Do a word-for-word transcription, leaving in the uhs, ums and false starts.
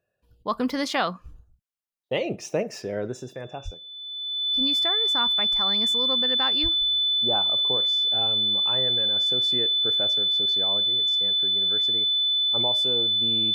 Welcome to the show. Thanks. Thanks, Sarah. This is fantastic. Can you start us off by telling us a little bit about you? Yeah, of course. Um, I am an associate professor of sociology at Stanford University. I'm also the